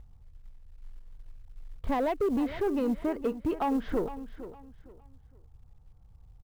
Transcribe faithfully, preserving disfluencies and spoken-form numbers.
খেলাটি বিশ্ব গেমসের একটি অংশ।